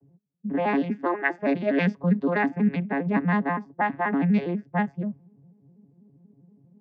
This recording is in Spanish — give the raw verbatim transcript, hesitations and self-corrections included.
Realizó una serie de esculturas en metal llamadas Pájaro en el espacio.